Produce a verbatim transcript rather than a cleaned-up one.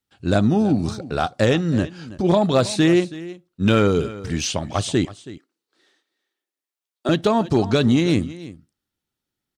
l'amour, la haine, pour embrasser, ne plus s'embrasser. Un temps pour gagner,